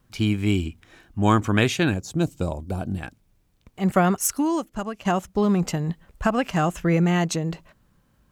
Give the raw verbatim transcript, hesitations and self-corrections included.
T V. More information at smithville dot net. And from School of Public Health Bloomington, Public Health Reimagined.